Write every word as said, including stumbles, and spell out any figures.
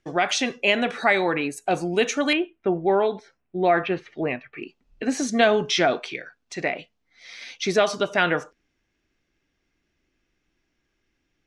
direction and the priorities of literally the world's largest philanthropy. This is no joke here today. She's also the founder of